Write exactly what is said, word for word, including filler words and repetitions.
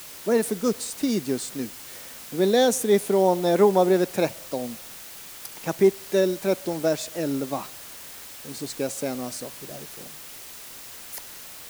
Vad är det för Guds tid just nu? Vi läser ifrån Romarbrevet tretton, kapitel tretton, vers elva. Och så ska jag säga några saker därifrån.